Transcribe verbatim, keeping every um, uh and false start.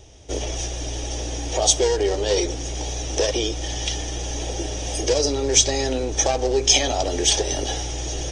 prosperity are made that he doesn't understand and probably cannot understand.